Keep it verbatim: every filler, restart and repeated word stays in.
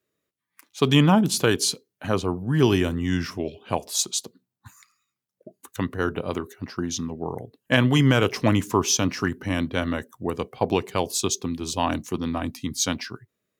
So the United States has a really unusual health system compared to other countries in the world. And we met a twenty-first century pandemic with a public health system designed for the nineteenth century.